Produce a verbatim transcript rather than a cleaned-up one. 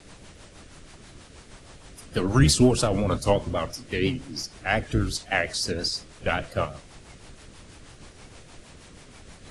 The resource I want to talk about today is actors access dot com.